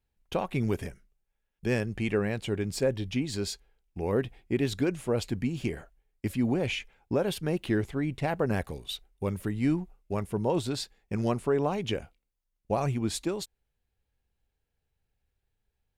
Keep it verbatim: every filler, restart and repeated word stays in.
talking with him. Then Peter answered and said to Jesus, "Lord, it is good for us to be here. If you wish, let us make here three tabernacles, one for you, one for Moses, and one for Elijah." While he was still